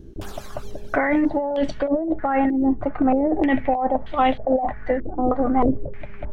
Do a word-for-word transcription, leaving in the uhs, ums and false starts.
Gardensville is governed by an elected mayor and a board of five elected aldermen.